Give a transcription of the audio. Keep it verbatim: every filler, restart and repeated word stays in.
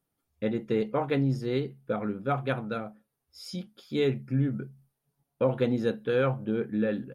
Elle était organisée par le Vårgårda Cykelklubb, organisateur de l'L.